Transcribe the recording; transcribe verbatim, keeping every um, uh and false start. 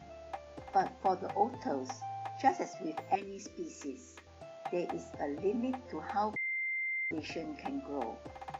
But for the otters, just as with any species, there is a limit to how population can grow.